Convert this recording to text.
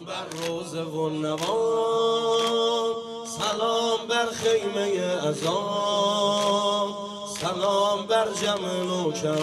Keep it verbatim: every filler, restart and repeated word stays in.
بر روزه و نوان، سلام بر خیمه اذان، سلام بر جمع نوکران.